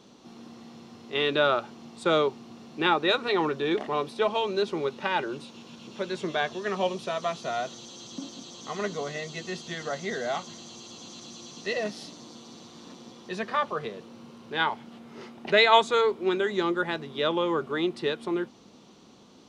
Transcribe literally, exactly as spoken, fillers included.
And uh, so now the other thing I want to do, while I'm still holding this one with patterns, put this one back, we're going to hold them side by side. I'm going to go ahead and get this dude right here out. This is a copperhead. Now, they also, when they're younger, had the yellow or green tips on their